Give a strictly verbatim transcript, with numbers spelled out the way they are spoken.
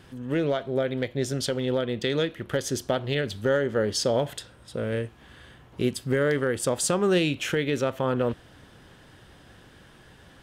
really like the loading mechanism. So when you're loading a D loop, you press this button here. It's very, very soft. So it's very, very soft. Some of the triggers I find on